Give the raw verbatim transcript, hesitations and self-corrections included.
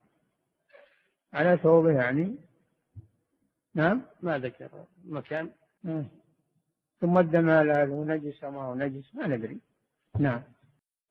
على ثوبه يعني. نعم ما ذكر مكان. نعم. ثم الدم هذا نجس ما هو نجس ما ندري. نعم.